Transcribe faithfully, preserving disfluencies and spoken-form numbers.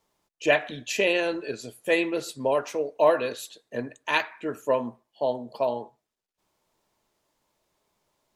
Jackie Chan is a famous martial artist and actor from Hong Kong.